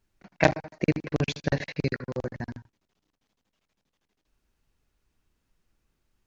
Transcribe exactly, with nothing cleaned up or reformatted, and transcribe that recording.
Cap tipus de figura.